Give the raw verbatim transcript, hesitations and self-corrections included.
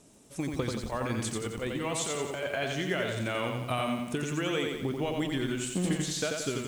definitely plays a part into it. But you also, as you guys know, um, there's really, with what we do, there's two sets of